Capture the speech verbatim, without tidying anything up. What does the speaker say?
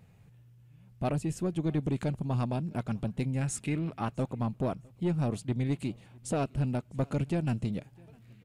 Para siswa juga diberikan pemahaman akan pentingnya skill atau kemampuan yang harus dimiliki saat hendak bekerja nantinya.